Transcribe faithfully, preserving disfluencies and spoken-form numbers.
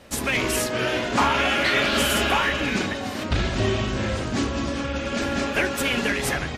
Space! I am Spartan! thirteen thirty-seven.